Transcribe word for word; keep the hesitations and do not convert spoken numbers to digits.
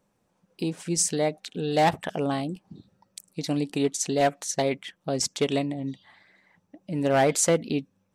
If we select left align, it only creates left side a straight line, and in the right side it